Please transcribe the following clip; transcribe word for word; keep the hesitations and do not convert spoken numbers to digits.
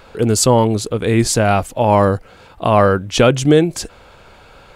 in the songs of Asaph are, are judgment,